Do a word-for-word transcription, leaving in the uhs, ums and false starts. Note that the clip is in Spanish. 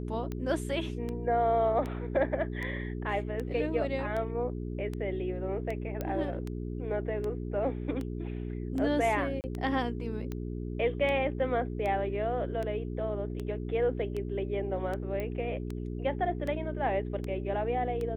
po, no sé. No. Ay, pero es que yo juro. amo ese libro, no sé qué raro. No te gustó. O no sea, sé. Ajá, dime. Es que es demasiado, yo lo leí todo y yo quiero seguir leyendo más, porque ya hasta lo estoy leyendo otra vez porque yo lo había leído